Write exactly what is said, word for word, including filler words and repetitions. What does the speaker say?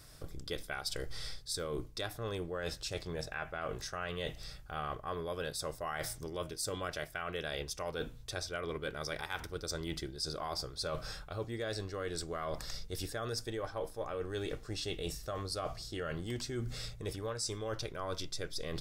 can get faster. So definitely worth checking this app out and trying it. Um, I'm loving it so far. I've loved it so much. I found it, I installed it, tested it out a little bit, and I was like, I have to put this on YouTube. This is awesome. So I hope you guys enjoyed as well. If you found this video helpful, I would really appreciate a thumbs up here on YouTube. And if you want to see more technology tips and